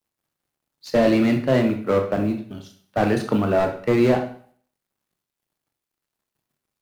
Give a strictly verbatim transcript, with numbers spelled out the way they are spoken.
Se alimenta de microorganismos, tales como la bacteria